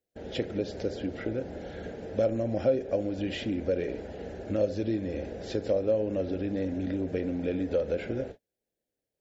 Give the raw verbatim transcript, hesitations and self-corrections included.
چکلیست تصویب شده، برنامه‌های آموزشی برای ناظرین ستادا و ناظرین ملی و بین المللی داده شده.